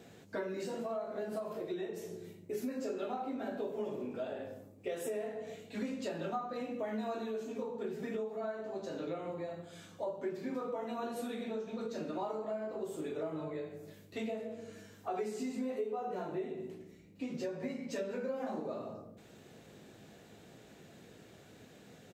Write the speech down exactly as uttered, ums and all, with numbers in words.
Condition for occurrence of eclipse, इसमें चंद्रमा की महत्वपूर्ण भूमिका है। कैसे है? क्योंकि चंद्रमा पे ही पड़ने वाली रोशनी को पृथ्वी रोक रहा है तो वो चंद्रग्रहण हो गया, और पृथ्वी पर पड़ने वाली सूर्य की रोशनी को चंद्रमा रोक रहा है तो वो सूर्य ग्रहण हो गया। ठीक है, अब इस चीज में एक बात ध्यान दें कि जब भी चंद्रग्रहण होगा